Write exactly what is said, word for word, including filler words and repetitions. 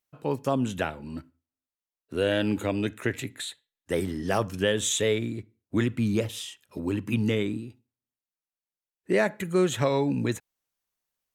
or thumbs down. Then come the critics, they love their say. Will it be yes or will it be nay? The actor goes home with